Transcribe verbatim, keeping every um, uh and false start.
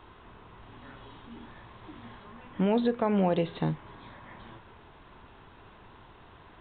музыка мориса